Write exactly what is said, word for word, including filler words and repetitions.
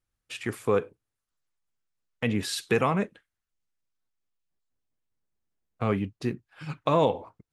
your foot and you spit on it? Oh, you did. Oh,